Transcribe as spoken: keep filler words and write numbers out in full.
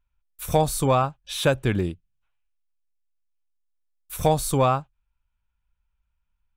François Châtelet. François